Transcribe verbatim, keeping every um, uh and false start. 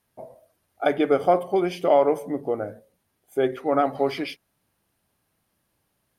اگه بخواد خودش تعارف می‌کنه، فکر کنم خوشش